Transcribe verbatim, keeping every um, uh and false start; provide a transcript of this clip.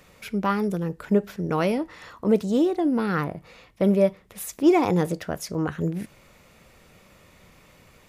Bahn, sondern knüpfen neue. Und mit jedem Mal, wenn wir das wieder in einer Situation machen,